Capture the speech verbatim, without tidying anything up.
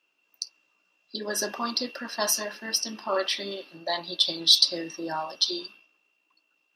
He was appointed professor first in poetry and then he changed to theology.